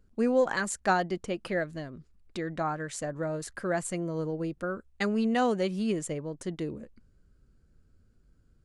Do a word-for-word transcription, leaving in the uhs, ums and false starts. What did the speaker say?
"We will ask God to take care of them, dear daughter," said Rose, caressing the little weeper, "and we know that He is able to do it."